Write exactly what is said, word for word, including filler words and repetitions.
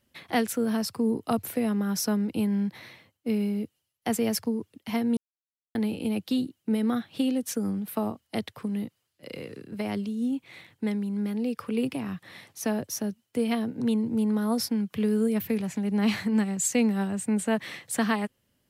altid har skulle opføre mig som en... Øh, altså, jeg skulle have min energi med mig hele tiden, for at kunne øh, være lige med mine mandlige kollegaer. Så, så det her, min, min meget sådan bløde, jeg føler sådan lidt, når jeg, når jeg synger, og sådan, så, så har jeg